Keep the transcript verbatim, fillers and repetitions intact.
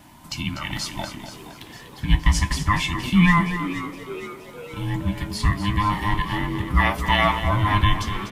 T-Tennis. So we get this expression here, and we can certainly go ahead and graph that or edit